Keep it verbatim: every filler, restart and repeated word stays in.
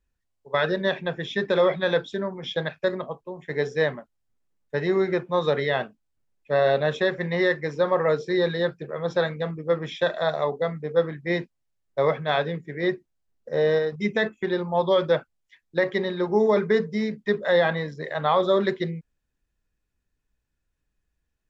وبعدين احنا في الشتاء لو احنا لابسينهم مش هنحتاج نحطهم في جزامة. فدي وجهة نظري يعني. فأنا شايف إن هي الجزامة الرئيسية اللي هي بتبقى مثلا جنب باب الشقة أو جنب باب البيت لو احنا قاعدين في بيت، آه، دي تكفي للموضوع ده. لكن اللي جوه البيت دي بتبقى يعني زي- أنا عاوز أقول لك إن